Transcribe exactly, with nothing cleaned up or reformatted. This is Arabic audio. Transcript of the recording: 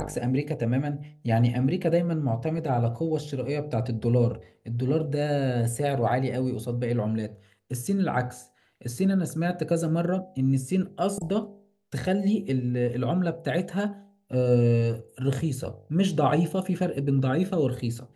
عكس امريكا تماما. يعني امريكا دايما معتمده على القوه الشرائيه بتاعت الدولار. الدولار ده سعره عالي قوي قصاد باقي العملات. الصين العكس. الصين انا سمعت كذا مره ان الصين قاصده تخلي ال- العمله بتاعتها آه، رخيصه، مش ضعيفه. في فرق بين ضعيفه ورخيصه.